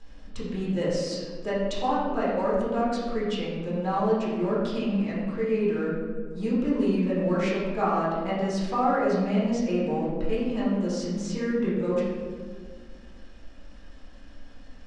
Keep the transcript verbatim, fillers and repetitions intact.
to be this, that taught by orthodox preaching the knowledge of your King and Creator, you believe and worship God, and as far as man is able, pay him the sincere devotion